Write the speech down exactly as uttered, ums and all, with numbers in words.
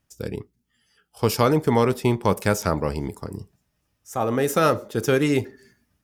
داریم. خوشحالیم که ما رو تو این پادکست همراهی میکنین. سلام میثم، چطوری؟